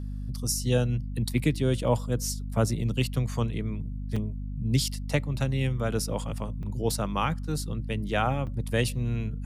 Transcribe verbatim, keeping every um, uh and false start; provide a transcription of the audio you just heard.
interessieren, entwickelt ihr euch auch jetzt quasi in Richtung von eben den Nicht-Tech-Unternehmen, weil das auch einfach ein großer Markt ist? Und wenn ja, mit welchen